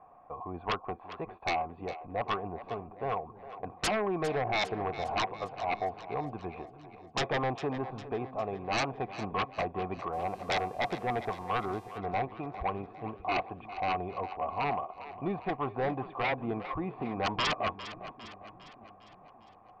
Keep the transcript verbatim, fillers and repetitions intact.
who he's worked with six times, yet never in the same film, and finally made it happen with the help of Apple's film division. Like I mentioned, this is based on a non-fiction book by David Grann about an epidemic of murders in the nineteen twenties in Osage County, Oklahoma. Newspapers then described the increasing number of